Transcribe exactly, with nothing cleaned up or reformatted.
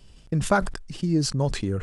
In fact, he is not here.